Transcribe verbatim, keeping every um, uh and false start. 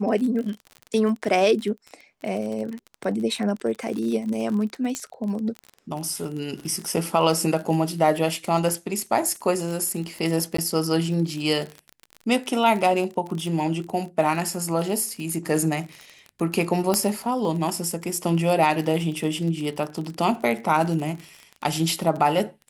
mora em um, em um prédio, é, pode deixar na portaria, né? É muito mais cômodo. Nossa, isso que você falou assim da comodidade, eu acho que é uma das principais coisas assim que fez as pessoas hoje em dia meio que largarem um pouco de mão de comprar nessas lojas físicas, né? Porque como você falou, nossa, essa questão de horário da gente hoje em dia tá tudo tão apertado, né? A gente trabalha